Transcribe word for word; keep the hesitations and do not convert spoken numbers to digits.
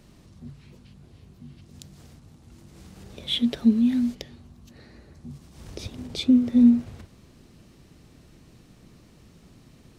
也是同样的，轻轻的